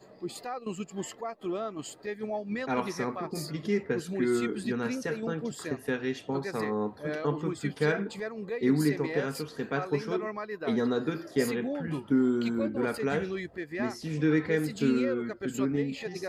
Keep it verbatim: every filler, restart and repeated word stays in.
O Estado, nos últimos quatro anos, teve um aumento Alors, de repasses dos municípios de trinta e um por cento. Je pense, então, quer dizer, un truc un peu plus calme et où les températures seraient pas trop chaudes. Et il y en a d'autres qui aimeraient plus de, de la plage. Mais si je devais quand même te, te donner une piste,